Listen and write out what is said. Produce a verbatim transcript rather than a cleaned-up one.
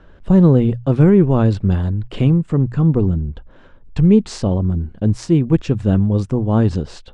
Finally, a very wise man came from Cumberland to meet Solomon and see which of them was the wisest.